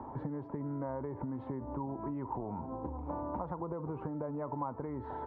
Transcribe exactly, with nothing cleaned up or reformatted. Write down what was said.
είναι στην ρύθμιση του ήχου. Μας ακούτε από τους ενενήντα εννέα κόμμα τρία